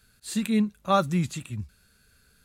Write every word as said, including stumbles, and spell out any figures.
Sigin adli chicken.